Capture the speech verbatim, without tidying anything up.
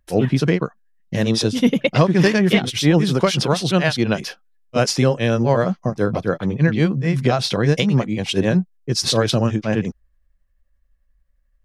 fold a piece of paper. And he says, I hope you can think on your feet, yeah. Mister Steele. These are the questions that Russell's going to ask you tonight. But Steele and Laura aren't there about their upcoming interview. They've got a story that Amy might be interested in. It's the story of someone who planted ink.